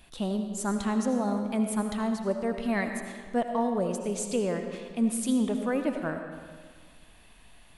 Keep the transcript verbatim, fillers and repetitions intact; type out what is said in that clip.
came sometimes alone and sometimes with their parents, but always they stared and seemed afraid of her.